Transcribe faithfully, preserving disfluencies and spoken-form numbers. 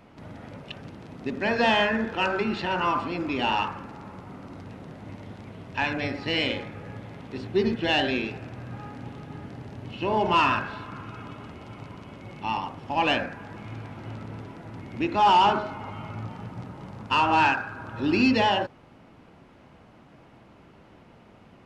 The present condition of India, I may say, spiritually so much uh, fallen, because our leaders